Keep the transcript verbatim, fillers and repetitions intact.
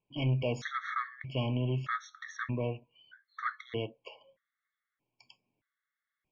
and test January first December death.